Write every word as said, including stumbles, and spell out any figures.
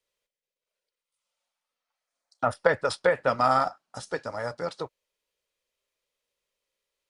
Aspetta, aspetta, ma aspetta, ma hai aperto